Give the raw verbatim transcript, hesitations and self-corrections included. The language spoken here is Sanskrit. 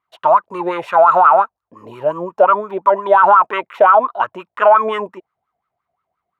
स्टाक् निवेशाः निरन्तरं विपण्याः अपेक्षाम् अतिक्राम्यन्ति।